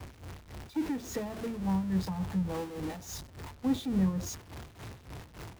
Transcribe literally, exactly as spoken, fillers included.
Tutor sadly wanders off in loneliness, wishing there was